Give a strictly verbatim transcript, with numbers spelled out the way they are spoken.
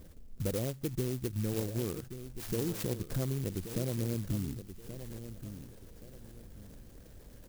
But as the days of Noah were, so shall the coming of the Son of Man be.